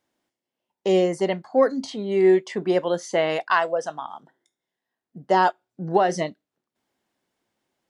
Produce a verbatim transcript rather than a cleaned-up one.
Is it important to you to be able to say, I was a mom? That wasn't